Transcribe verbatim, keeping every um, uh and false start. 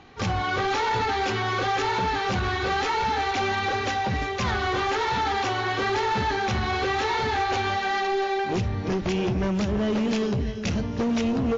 വീണ മഴയിൽ കത്തുനിന്നു